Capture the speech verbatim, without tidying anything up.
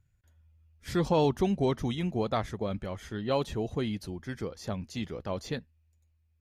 事后，中国驻英国大使馆表示要求会议组织者向记者道歉。